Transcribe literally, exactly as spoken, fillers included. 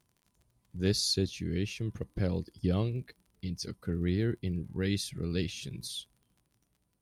This situation propelled Young into a career in race relations.